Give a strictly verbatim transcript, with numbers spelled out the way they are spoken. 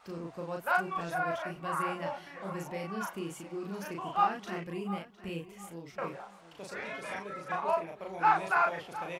Tu rukovodstvo Praževačkih bazena. O bezbednosti i sigurnosti kupača brine pet službi. Što se tiče same bezbednosti, na prvom mjestu, kao što ste rekli,